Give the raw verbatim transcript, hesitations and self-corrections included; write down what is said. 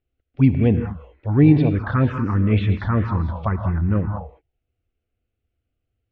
We win. Marines are the constant our nation counts on to fight the unknown.